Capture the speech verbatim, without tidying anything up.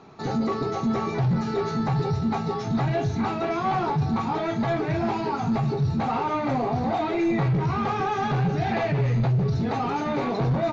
अरे सावरा औरत वेला बारो होई